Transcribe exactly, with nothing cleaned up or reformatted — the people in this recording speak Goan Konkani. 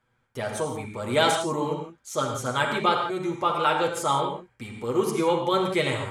त्याचो विपर्यास करून सनसनाटी बातम्यो दिवपाक लागतसावन पेपरूच घेवप बंद केलें हांव.